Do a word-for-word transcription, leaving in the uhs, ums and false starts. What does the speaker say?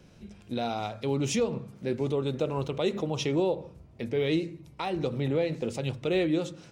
la evolución del Producto Bruto Interno en nuestro país, cómo llegó el P B I al dos mil veinte, los años previos,